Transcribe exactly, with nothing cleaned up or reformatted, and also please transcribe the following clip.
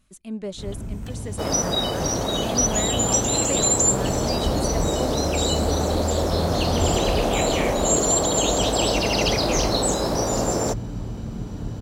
ambitious and persistent, however, and where knowledge fails, imagination steps